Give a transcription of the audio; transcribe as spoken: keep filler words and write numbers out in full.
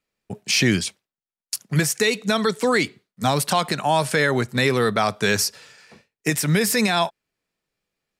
shoes. Mistake number three. And I was talking off air with Naylor about this. It's missing out